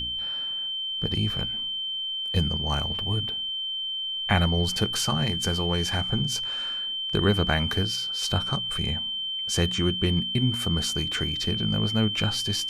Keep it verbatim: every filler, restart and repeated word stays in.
But even in the wild wood, animals took sides, as always happens. The riverbankers stuck up for you, said you had been infamously treated and there was no justice